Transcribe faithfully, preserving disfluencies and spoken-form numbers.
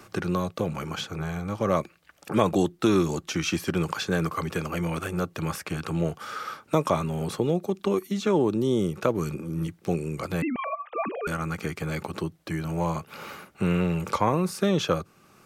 ってるなとは思いましたね。だからまあ GoTo を中止するのかしないのかみたいなのが今話題になってますけれども、なんかあのそのこと以上に多分日本がねやらなきゃいけないことっていうのは、うん感染者